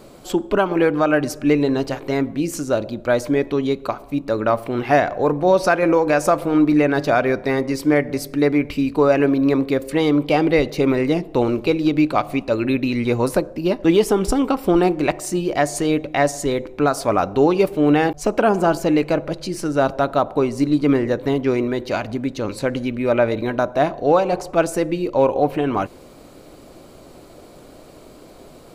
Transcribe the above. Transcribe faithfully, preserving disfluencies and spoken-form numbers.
Super AMOLED वाला display लेना चाहते हैं बीस हज़ार की प्राइस में तो ये काफ़ी तगड़ा फ़ोन है। और बहुत सारे लोग ऐसा फ़ोन भी लेना चाह रहे होते हैं जिसमें डिस्प्ले भी ठीक हो, एल्यूमिनियम के फ्रेम, कैमरे अच्छे मिल जाएं, तो उनके लिए भी काफ़ी तगड़ी डील ये हो सकती है। तो ये सैमसंग का फ़ोन है Galaxy S eight, S eight plus वाला। दो ये फ़ोन है सत्रह हज़ार से लेकर पच्चीस हज़ार तक आपको ईजिली जो मिल जाते हैं, जो इनमें चार जी बी चौंसठ जी बी वाला वेरियंट आता है ओ एल एक्स पर से भी और ऑफलाइन मार्केट